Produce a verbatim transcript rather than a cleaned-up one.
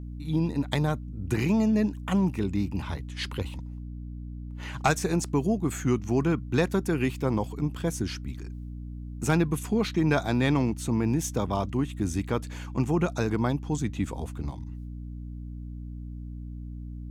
ihn in einer dringenden Angelegenheit sprechen. Als er ins Büro geführt wurde, blätterte Richter noch im Pressespiegel. Seine bevorstehende Ernennung zum Minister war durchgesickert und wurde allgemein positiv aufgenommen.